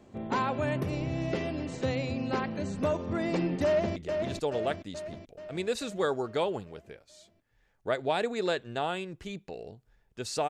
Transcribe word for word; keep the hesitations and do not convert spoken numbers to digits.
I went insane like the smoke ring day. We just don't elect these people. I mean, this is where we're going with this, right? Why do we let nine people decide